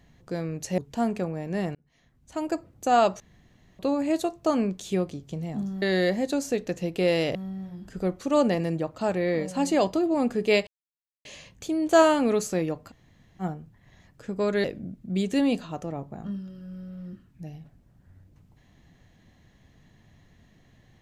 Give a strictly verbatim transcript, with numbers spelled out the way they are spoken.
조금 제 못한 경우에는 상급자도 해줬던 기억이 있긴 해요. 음. 해줬을 때 되게 음. 그걸 풀어내는 역할을 음. 사실 어떻게 보면 그게 팀장으로서의 역할 그거를 믿음이 가더라고요. 음. 네.